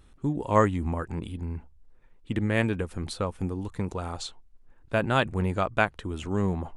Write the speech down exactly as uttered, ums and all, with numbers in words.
"Who are you, Martin Eden?" he demanded of himself in the looking-glass, that night when he got back to his room